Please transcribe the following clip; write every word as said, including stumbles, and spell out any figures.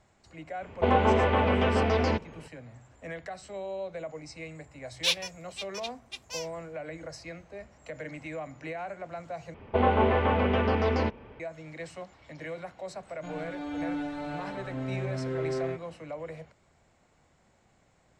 Explicar por qué necesitamos instituciones. En el caso de la Policía de Investigaciones, no solo con la ley reciente que ha permitido ampliar la planta de de ingreso, entre otras cosas, para poder tener más detectives realizando sus labores